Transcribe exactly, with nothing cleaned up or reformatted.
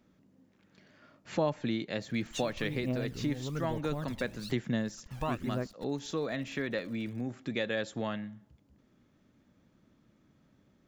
Fourthly, as we forge ahead to achieve stronger competitiveness, we must also ensure that we move together as one.